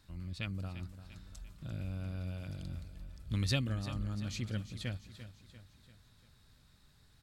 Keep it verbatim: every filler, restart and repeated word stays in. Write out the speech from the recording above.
non mi sembra eh, non mi sembra una, una cifra, cioè,